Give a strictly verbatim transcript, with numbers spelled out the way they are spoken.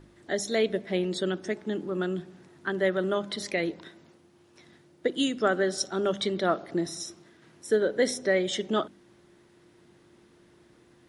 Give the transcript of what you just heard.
as labour pains on a pregnant woman, and they will not escape. But you, brothers, are not in darkness, so that this day should not